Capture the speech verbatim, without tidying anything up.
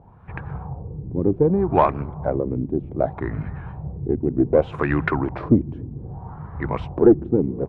But if any one element is lacking, it would be best for you to retreat. You must break them